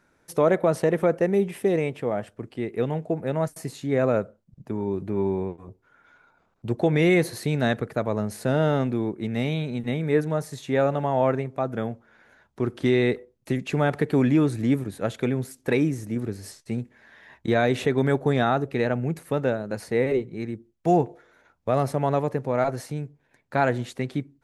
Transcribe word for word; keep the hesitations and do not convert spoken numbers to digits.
história com a série foi até meio diferente, eu acho, porque eu não, com- eu não assisti ela do, do, do começo, assim, na época que tava lançando, e nem, e nem mesmo assisti ela numa ordem padrão, porque teve- tinha uma época que eu li os livros, acho que eu li uns três livros, assim, e aí chegou meu cunhado, que ele era muito fã da, da série, e ele, pô, vai lançar uma nova temporada, assim, cara, a gente tem que